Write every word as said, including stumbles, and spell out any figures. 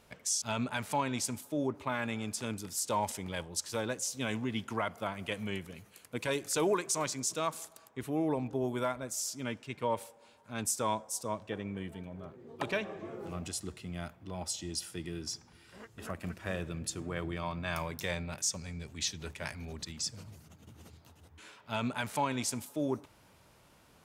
Um, and finally, some forward planning in terms of staffing levels. So let's, you know, really grab that and get moving. Okay, so all exciting stuff. If we're all on board with that, let's, you know, kick off and start start getting moving on that. Okay. And I'm just looking at last year's figures. If I compare them to where we are now, again, that's something that we should look at in more detail. Um, and finally, some forward